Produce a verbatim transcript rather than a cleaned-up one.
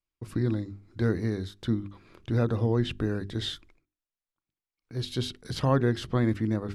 feeling there is to to have the Holy Spirit. Just it's just it's hard to explain if you never